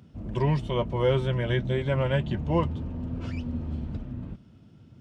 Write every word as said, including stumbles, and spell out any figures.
društvo da povezujem ili da idem na neki put.